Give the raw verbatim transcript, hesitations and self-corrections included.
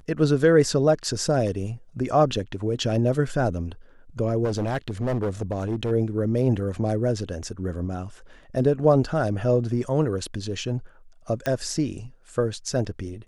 It was a very select society, the object of which I never fathomed, though I was an active member of the body during the remainder of my residence at Rivermouth, and at one time held the onerous position of F C, First Centipede.